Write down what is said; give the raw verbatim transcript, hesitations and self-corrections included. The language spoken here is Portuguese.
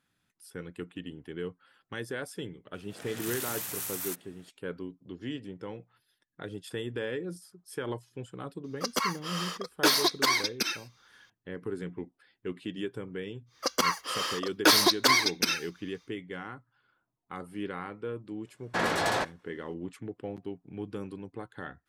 cena que eu queria, entendeu? Mas é assim, a gente tem liberdade pra fazer o que a gente quer do, do vídeo, então a gente tem ideias, se ela funcionar, tudo bem, se não, a gente faz outras ideias e tal. É, por exemplo, eu queria também, mas só que aí eu dependia do jogo, né? Eu queria pegar a virada do último ponto, né? Pegar o último ponto mudando no placar.